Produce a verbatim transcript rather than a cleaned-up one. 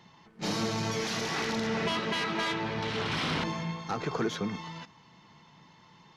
आंखें खोले सोनू।